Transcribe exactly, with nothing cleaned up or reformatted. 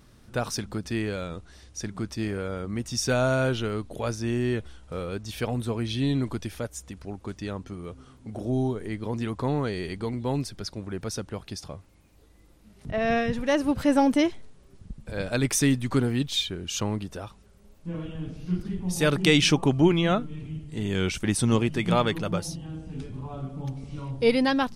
Tard, c'est le côté, euh, c'est le côté euh, métissage, euh, croisé, euh, différentes origines. Le côté fat, c'était pour le côté un peu euh, gros et grandiloquent. Et, et gang band, c'est parce qu'on voulait pas s'appeler orchestra. Euh, je vous laisse vous présenter. Euh, Alexei Dukonovitch, chant, guitare. Sergei Chokobunia, et euh, je fais les sonorités graves avec la basse. Elena Martin.